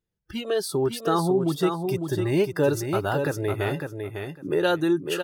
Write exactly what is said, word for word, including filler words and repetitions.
भी मैं सोचता हूँ मुझे कितने कर्ज अदा करने हैं, मेरा दिल